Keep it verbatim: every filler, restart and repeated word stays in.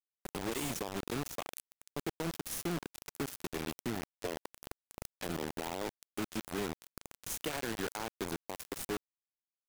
The rays on the inside, like a bunch of cinders twisted into human form, and the wild, windy wind scattered your ashes across the surface.